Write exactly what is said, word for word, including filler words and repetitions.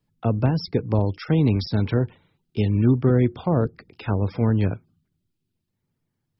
a basketball training center in Newbury Park, California.